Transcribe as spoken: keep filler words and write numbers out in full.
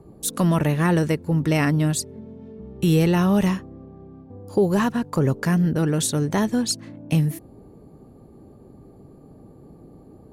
como regalo de cumpleaños, y él ahora jugaba colocando los soldados en